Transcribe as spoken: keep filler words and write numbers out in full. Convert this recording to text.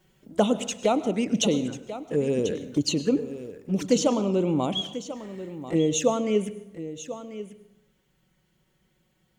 Daha küçükken tabii üç ayını e, geçirdim. E, Muhteşem anılarım var. Muhteşem anılarım var. E, şu an ne yazık e, şu an ne yazık